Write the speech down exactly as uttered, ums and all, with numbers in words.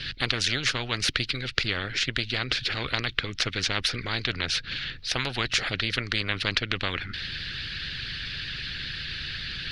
And as usual, when speaking of Pierre, she began to tell anecdotes of his absent-mindedness, some of which had even been invented about him.